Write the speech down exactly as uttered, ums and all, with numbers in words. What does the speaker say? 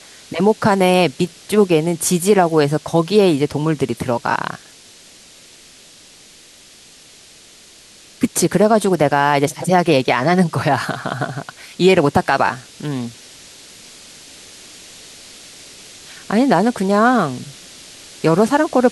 네모칸의 밑쪽에는 지지라고 해서 거기에 이제 동물들이 들어가. 그치. 그래가지고 내가 이제 자세하게 얘기 안 하는 거야. 이해를 못 할까봐. 음. 아니, 나는 그냥 여러 사람 거를